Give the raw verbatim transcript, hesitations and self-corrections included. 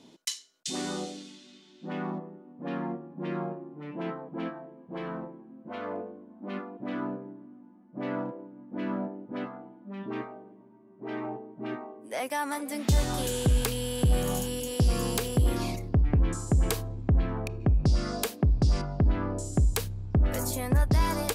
내가 만든 쿠키 But you know that it